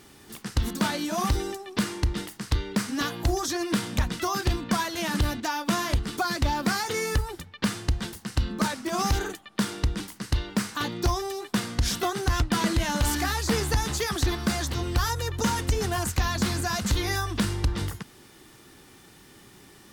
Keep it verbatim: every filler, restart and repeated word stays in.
Вдвоем на ужин готовим полено. Давай поговорим, бобер, о том, что наболело. Скажи, зачем же между нами плотина? Скажи, зачем?